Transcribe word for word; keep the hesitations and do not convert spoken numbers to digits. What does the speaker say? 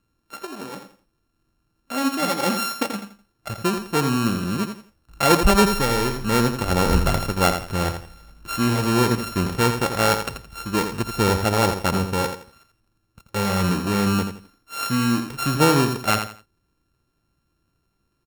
And then, I think for me, I would probably say Mary McDonald in Back to Black. She has a really interesting character arc. She gets to have a lot of fun with it. And when she, she's one of those actors